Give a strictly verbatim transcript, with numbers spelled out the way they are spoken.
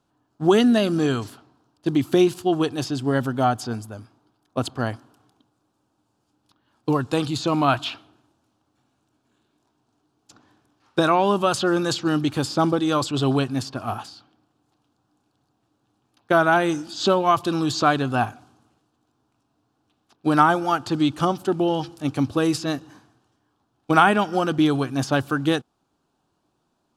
when they move, to be faithful witnesses wherever God sends them. Let's pray. Lord, thank you so much that all of us are in this room because somebody else was a witness to us. God, I so often lose sight of that. When I want to be comfortable and complacent, when I don't want to be a witness, I forget